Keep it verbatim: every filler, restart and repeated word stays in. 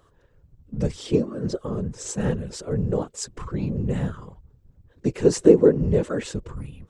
The humans on Sanus are not supreme now, because they were never supreme.